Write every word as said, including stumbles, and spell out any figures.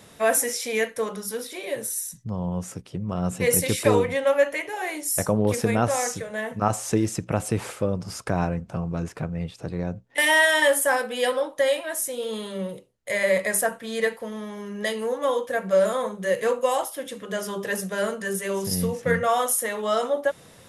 Eu assistia todos os dias. Nossa, que massa. Então, Esse show tipo, de noventa e é dois como que você foi em nasce, Tóquio, né? nascesse pra ser fã dos caras, então, basicamente, tá ligado? É, sabe, eu não tenho assim é, essa pira com nenhuma outra banda. Eu gosto, tipo, das outras bandas, eu Sim, super, sim. nossa, eu amo